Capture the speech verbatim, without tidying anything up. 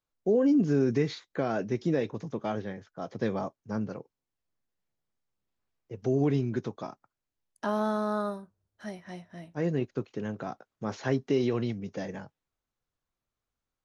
大人数でしかできないこととかあるじゃないですか。例えば、なんだろう。え、ボーリングとか。ああ、はいはいはい。ああいうの行くときってなんか、まあ最低よにんみたいな。